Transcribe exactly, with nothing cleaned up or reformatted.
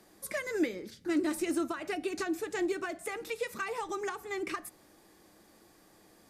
keine Milch. Wenn das hier so weitergeht, dann füttern wir bald sämtliche frei herumlaufenden Katzen.